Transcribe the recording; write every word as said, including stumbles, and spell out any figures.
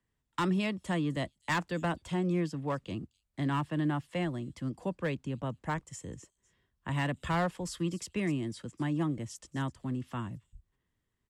I'm here to tell you that after about ten years of working, and often enough failing to incorporate the above practices, I had a powerful, sweet experience with my youngest, now twenty-five.